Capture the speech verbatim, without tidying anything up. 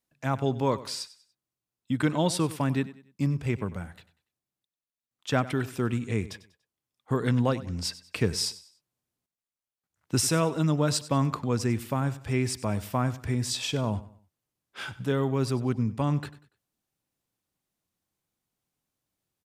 Apple Books. You can also find it in paperback. Chapter thirty-eight. Her Enlightened's Kiss. The cell in the west bunk was a five-pace by five-pace shell. There was a wooden bunk